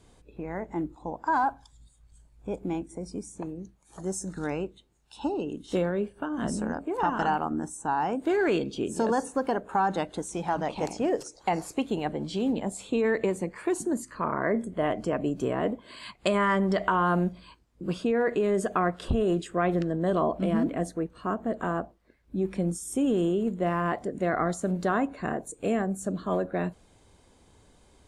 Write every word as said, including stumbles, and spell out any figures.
here and pull up, it makes, as you see, this great cage. Very fun. Sort of yeah. pop it out on this side. Very ingenious. So let's look at a project to see how that okay. gets used. And speaking of ingenious, here is a Christmas card that Debbie did. And um, here is our cage right in the middle. Mm-hmm. And as we pop it up, you can see that there are some die cuts and some holographic